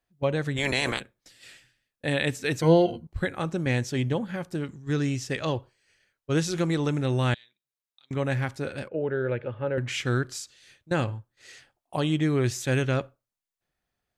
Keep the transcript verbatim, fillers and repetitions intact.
whatever you name it. And it's it's all print on demand, so you don't have to really say, oh, well, this is going to be a limited line. I'm going to have to order like a hundred shirts. No, all you do is set it up,